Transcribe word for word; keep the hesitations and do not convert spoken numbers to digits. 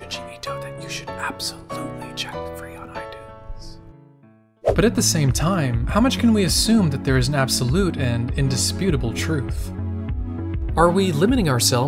Junji Ito that you should absolutely check free on iTunes. But at the same time, how much can we assume that there is an absolute and indisputable truth? Are we limiting ourselves